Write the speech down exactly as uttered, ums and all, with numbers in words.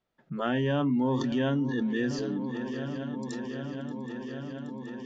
Maya, Morgan et Mason.